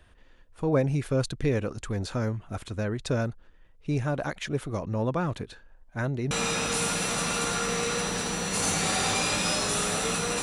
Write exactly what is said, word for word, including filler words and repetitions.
For when he first appeared at the twins' home after their return, he had actually forgotten all about it, and in